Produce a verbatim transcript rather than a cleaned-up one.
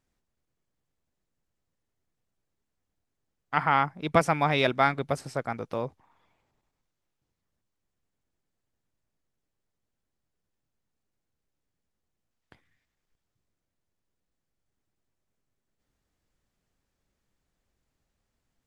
Ajá, y pasamos ahí al banco y pasas sacando todo.